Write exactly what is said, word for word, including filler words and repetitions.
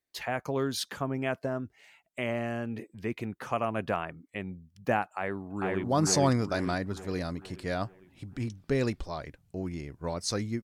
tacklers coming at them, and they can cut on a dime. And that I really... One really, signing that really, they made was really, Viliami Kikau. He, he barely played all year, right? So you